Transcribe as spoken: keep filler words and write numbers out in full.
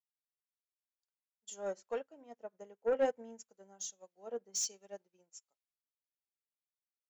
джой сколько метров далеко ли от минска до нашего города северодвинска